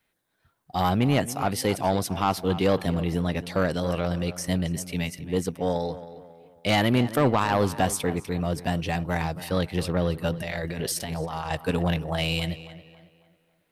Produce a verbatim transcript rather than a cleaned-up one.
Uh, I mean, yeah, it's, obviously it's almost impossible to deal with him when he's in like a turret that literally makes him and his teammates invisible. And I mean, for a while, his best three v three mode's been gem grab. I feel like he's just really good there, good at staying alive, good at winning lane.